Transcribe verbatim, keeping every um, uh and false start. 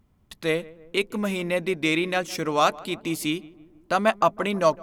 ਤੇ ਇੱਕ ਮਹੀਨੇ ਦੀ ਦੇਰੀ ਨਾਲ ਸ਼ੁਰੂਆਤ ਕੀਤੀ ਸੀ ਤਾਂ ਮੈਂ ਆਪਣੀ ਨੌਕਰੀ